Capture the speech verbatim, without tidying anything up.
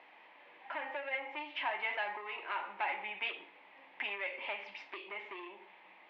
Conservancy charges are going up, but rebate period has stayed the same.